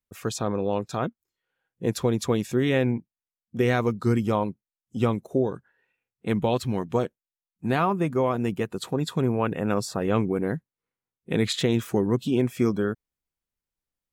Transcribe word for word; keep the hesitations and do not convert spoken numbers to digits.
the first time in a long time in twenty twenty-three. And they have a good young, young core in Baltimore. But now they go out and they get the twenty twenty-one N L Cy Young winner in exchange for rookie infielder